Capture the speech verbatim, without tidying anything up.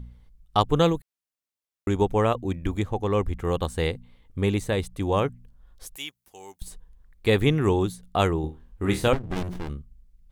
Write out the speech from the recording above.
আপোনালোকে কৰিব পৰা উদ্যোগীসকলৰ ভিতৰত আছে Melissa Stuart, Steve Forbes, Kevin ৰোজ, আৰু ৰিচাৰ্ড ব্ৰেনছন।